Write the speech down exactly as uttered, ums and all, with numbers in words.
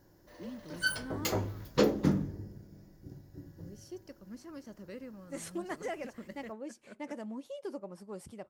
ミント美味しくない？美味しいっていうかむしゃむしゃ食べるもの。そんなんだけど、なんか美味しい、なんかモヒートとかもすごい好きだから。